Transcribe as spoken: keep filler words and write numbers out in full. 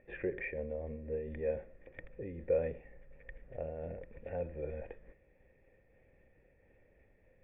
description on the uh, eBay uh, advert.